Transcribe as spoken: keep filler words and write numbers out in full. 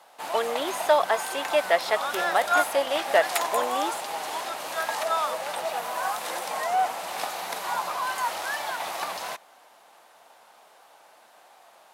उन्नीस सौ अस्सी के दशक के मध्य से लेकर उन्नीस